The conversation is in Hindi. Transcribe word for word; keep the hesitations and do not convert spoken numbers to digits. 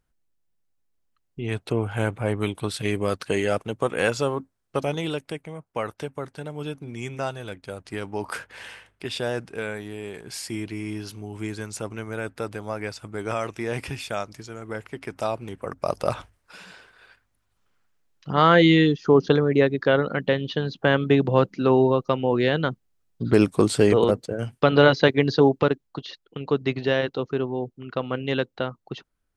ये तो है भाई, बिल्कुल सही बात कही आपने। पर ऐसा पता नहीं लगता कि मैं पढ़ते पढ़ते ना मुझे नींद आने लग जाती है बुक, कि शायद अ, ये सीरीज मूवीज इन सब ने मेरा इतना दिमाग ऐसा बिगाड़ दिया है कि शांति से मैं बैठ के किताब नहीं पढ़ पाता। हाँ, ये सोशल मीडिया के कारण अटेंशन स्पैम भी बहुत लोगों का कम हो गया है ना। बिल्कुल सही तो बात है। पंद्रह सेकंड से ऊपर कुछ उनको दिख जाए तो फिर वो उनका मन नहीं लगता कुछ